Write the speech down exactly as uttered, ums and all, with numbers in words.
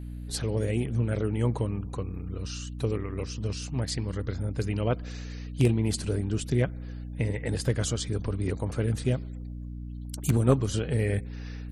salgo de ahí, de una reunión con, con los, todos los dos máximos representantes de Innovat y el ministro de Industria, eh, en este caso ha sido por videoconferencia. Y bueno, pues eh,